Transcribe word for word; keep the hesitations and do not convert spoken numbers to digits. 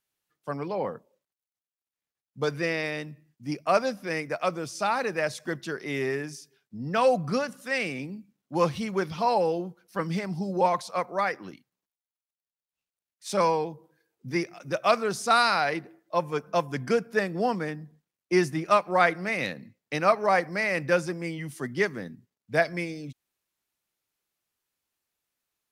from the Lord. But then the other thing, the other side of that scripture is no good thing will he withhold from him who walks uprightly. So the, the other side of, a, of the good thing woman is the upright man. An upright man doesn't mean you're forgiven. That means